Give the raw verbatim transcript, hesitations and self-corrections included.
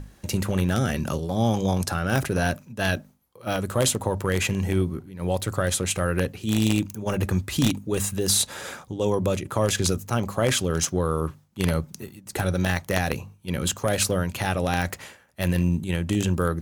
nineteen twenty-nine, a long, long time after that, that uh, the Chrysler Corporation, who, you know, Walter Chrysler started it, he wanted to compete with this lower budget cars because at the time Chryslers were, you know, it's kind of the Mac Daddy. You know, it was Chrysler and Cadillac, and then, you know, Duesenberg,